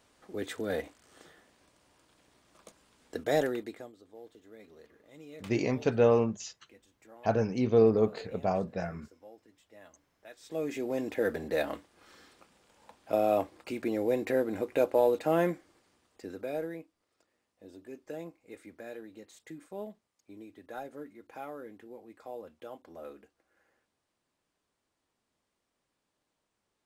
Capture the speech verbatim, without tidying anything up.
Which way? The battery becomes the voltage regulator. Any the infidels had an evil look about them. The voltage down. That slows your wind turbine down. Uh, keeping your wind turbine hooked up all the time to the battery is a good thing. If your battery gets too full, you need to divert your power into what we call a dump load.